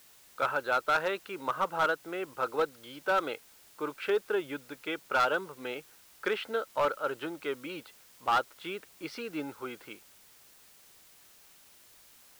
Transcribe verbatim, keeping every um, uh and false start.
कहा जाता है कि महाभारत में भगवद गीता में कुरुक्षेत्र युद्ध के प्रारंभ में कृष्ण और अर्जुन के बीच बातचीत इसी दिन हुई थी।